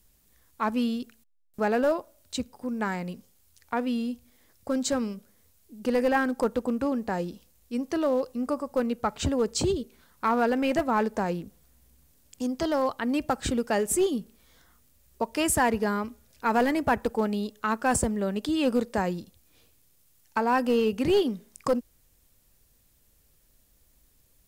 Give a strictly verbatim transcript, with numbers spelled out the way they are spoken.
అవి వలలో చిక్కుకున్నాయని. అవి కొంచెం గిలగిలాను కొట్టుకుంటూ ఉంటాయి. ఇంతలో ఇంకొక కొన్ని పక్షులు వచ్చి ఆ వల మీద వాలుతాయి. ఇంతలో అన్ని పక్షులు కలిసి ఒకేసారిగా ఆ వలని పట్టుకొని ఆకాశంలోనికి ఎగురుతాయి. అలాగే ఎగిరి